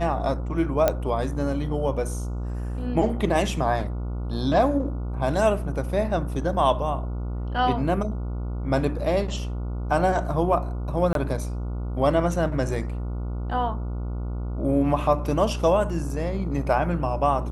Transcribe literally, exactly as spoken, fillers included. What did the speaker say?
طول الوقت وعايزني انا ليه هو بس، امم. ممكن اعيش معاه لو هنعرف نتفاهم في ده مع بعض. اه. انما ما نبقاش انا هو هو نرجسي وانا مثلا مزاجي، اه. وما حطيناش قواعد ازاي نتعامل مع بعض